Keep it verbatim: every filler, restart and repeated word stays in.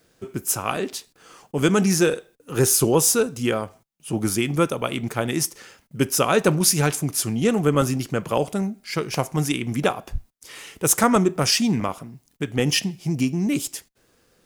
bezahlt. Und wenn man diese Ressource, die ja so gesehen wird, aber eben keine ist, bezahlt, dann muss sie halt funktionieren. Und wenn man sie nicht mehr braucht, dann schafft man sie eben wieder ab. Das kann man mit Maschinen machen, mit Menschen hingegen nicht.